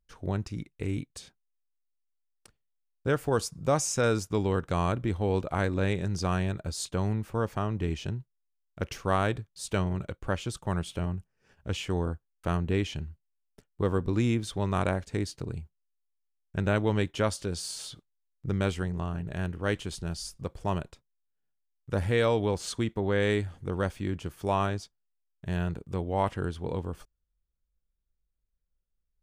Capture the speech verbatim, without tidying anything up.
twenty-eight. Therefore, thus says the Lord God, behold, I lay in Zion a stone for a foundation, a tried stone, a precious cornerstone, a sure foundation. Whoever believes will not act hastily. And I will make justice the measuring line, and righteousness the plummet. The hail will sweep away the refuge of flies, and the waters will overflow.